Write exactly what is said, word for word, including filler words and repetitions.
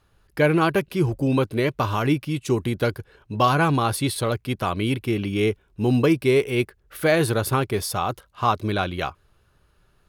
کرناٹک کی حکومت نے پہاڑی کی چوٹی تک بارہ ماسی سڑک کی تعمیر کے لیے ممبئی کے ایک فیض رساں کے ساتھ ہاتھ ملا لیا۔